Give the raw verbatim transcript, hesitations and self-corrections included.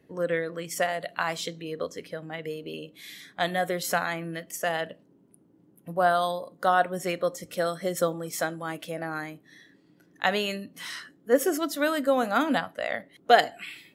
literally said, I should be able to kill my baby. Another sign that said, well, God was able to kill his only son, why can't I? I mean, this is what's really going on out there. But